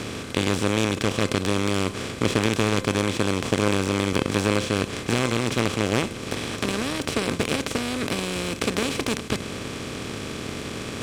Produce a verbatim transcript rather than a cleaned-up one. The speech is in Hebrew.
יזמים מתוך האקדמיה, משלבים את ההון האקדמי שלהם, מתחברים על יזמים, וזה מה ש... זה המגנות שאנחנו רואים. אני אומרת שבעצם כדי שתתפתח